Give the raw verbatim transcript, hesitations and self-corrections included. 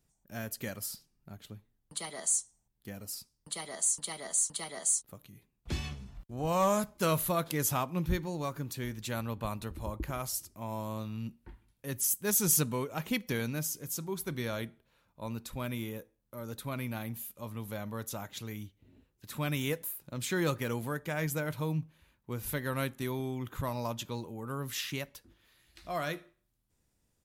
Uh, it's Geddes, actually. Geddes. Geddes. Geddes. Geddes. Geddes. Fuck you. What the fuck is happening, people? Welcome to the General Banter podcast on... It's... This is supposed... I keep doing this. It's supposed to be out on the twenty-eighth or the twenty-ninth of November. It's actually the twenty-eighth. I'm sure you'll get over it, guys, there at home, with figuring out the old chronological order of shit. Alright.